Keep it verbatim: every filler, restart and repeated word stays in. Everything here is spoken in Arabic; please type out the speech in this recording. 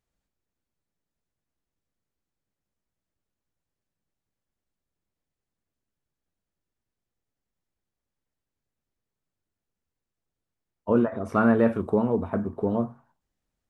اقول لك اصلا انا ليا في الكوره وبحب الكوره.